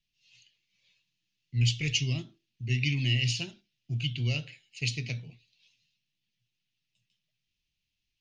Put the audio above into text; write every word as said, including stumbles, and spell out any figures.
Mespretxua, begirune eza, ukituak, festetako.